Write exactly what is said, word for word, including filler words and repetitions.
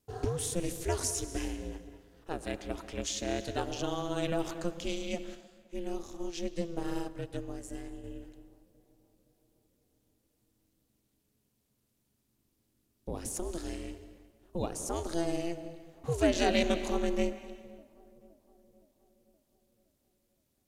poussent les fleurs si belles, avec leurs clochettes d'argent et leurs coquilles, et leurs rangées d'aimables demoiselles. Où à Cendré, où à Cendré, où vais-je aller me promener?